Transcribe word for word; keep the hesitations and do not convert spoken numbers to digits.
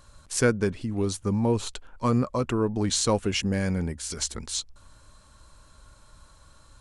said that he was the most unutterably selfish man in existence.